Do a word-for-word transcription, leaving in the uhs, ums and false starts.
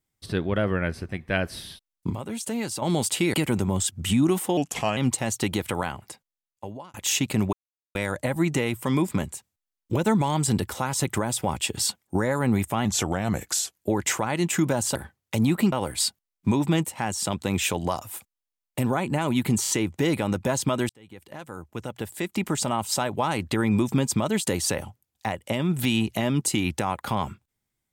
to whatever. And I just think that's... Mother's Day is almost here. Get her the most beautiful, time-tested gift around. A watch she can wear every day for movement. Whether mom's into classic dress watches, rare and refined ceramics, or tried-and-true bestseller, and you can colors, Movement has something she'll love. And right now, you can save big on the best Mother's Day gift ever with up to fifty percent off site-wide during Movement's Mother's Day sale at M V M T dot com.